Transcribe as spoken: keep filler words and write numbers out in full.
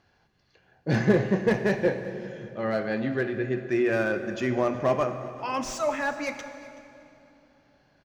All right, man. You ready to hit the uh, the G one proper? Oh, I'm so happy.